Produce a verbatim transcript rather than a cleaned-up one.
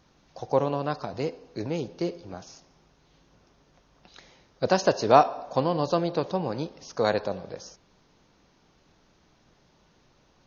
心の中でうめいています。私たちはこの望みとともに救われたのです。